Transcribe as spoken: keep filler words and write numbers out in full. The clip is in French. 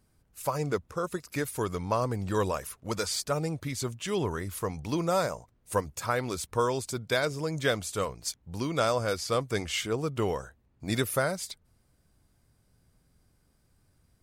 Find the perfect gift for the mom in your life with a stunning piece of jewelry from Blue Nile. From timeless pearls to dazzling gemstones, Blue Nile has something she'll adore. Need it fast?